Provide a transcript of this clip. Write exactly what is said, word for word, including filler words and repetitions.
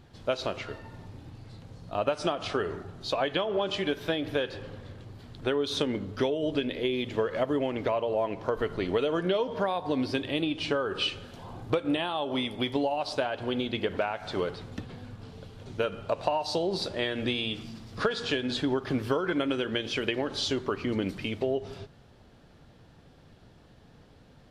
That's not true. Uh, that's not true. So I don't want you to think that there was some golden age where everyone got along perfectly, where there were no problems in any church, but now we, we've lost that and we need to get back to it. The apostles and the Christians who were converted under their ministry, they weren't superhuman people.